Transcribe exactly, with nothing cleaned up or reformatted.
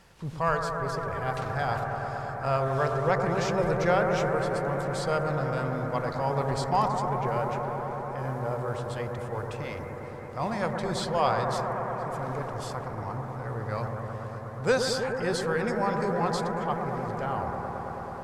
two parts, basically half and half. Uh, the recognition of the judge, verses one through seven, and then what I call the response to the judge in uh, verses eight to fourteen. I only have two slides. See if I can get to the second one. There we go. This is for anyone who wants to copy these down.